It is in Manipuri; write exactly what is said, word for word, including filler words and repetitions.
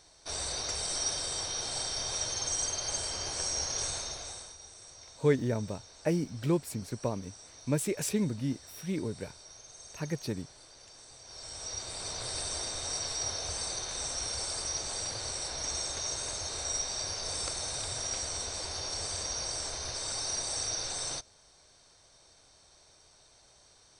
ꯍꯣꯏ ꯏꯌꯥꯝꯕ, ꯑꯩ ꯒ꯭ꯂꯣꯚꯁꯤꯡꯁꯨ ꯄꯥꯝꯃꯤ꯫ ꯃꯁꯤ ꯑꯁꯦꯡꯕꯒꯤ ꯐ꯭ꯔꯤ ꯑꯣꯏꯕ꯭ꯔꯥ? ꯊꯥꯒꯠꯆꯔꯤ!